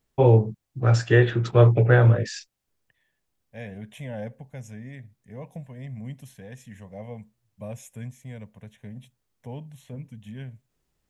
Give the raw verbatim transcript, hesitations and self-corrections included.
Pô, basquete eu costumava acompanhar mais. É, eu tinha épocas aí, eu acompanhei muito o C S, jogava bastante, sim, era praticamente todo santo dia.